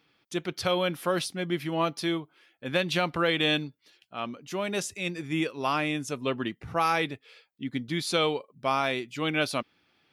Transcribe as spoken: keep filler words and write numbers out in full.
dip a toe in first, maybe if you want to, and then jump right in. Um, join us in the Lions of Liberty Pride. You can do so by joining us on